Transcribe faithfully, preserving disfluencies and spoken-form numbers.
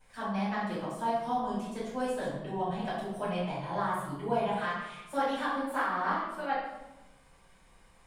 คำแนะนำเกี่ยวกับสร้อยข้อมือที่จะช่วยเสริมดวงให้กับทุกคนในแต่ละราศีด้วยนะคะสวัสดีค่ะคุณสาสวัสดี